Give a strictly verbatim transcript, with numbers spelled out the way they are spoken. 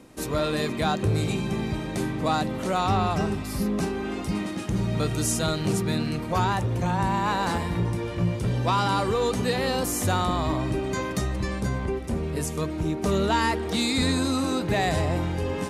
Well, they've got me quite cross, but the sun's been quite kind while I wrote this song. It's for people like you that